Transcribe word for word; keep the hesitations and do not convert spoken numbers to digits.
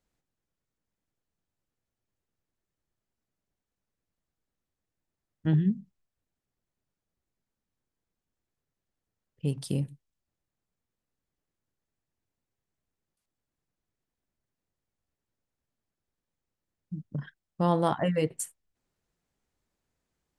Hı hı. Peki. Vallahi evet.